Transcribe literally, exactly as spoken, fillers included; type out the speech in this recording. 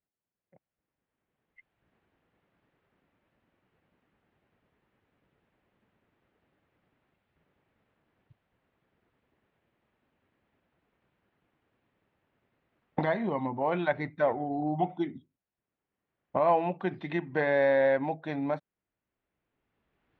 ايوه، ما بقول لك انت وممكن. اه، وممكن تجيب آه، ممكن